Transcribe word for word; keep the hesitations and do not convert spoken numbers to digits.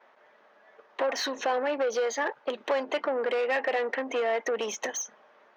Por su fama y belleza, el puente congrega gran cantidad de turistas.